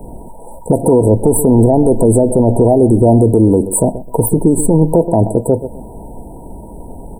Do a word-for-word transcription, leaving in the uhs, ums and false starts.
La torre, pur su un grande paesaggio naturale di grande bellezza, costituisce un'importante